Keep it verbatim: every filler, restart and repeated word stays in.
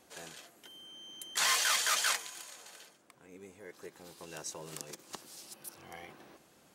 And I even hear a click coming from that solenoid. Alright.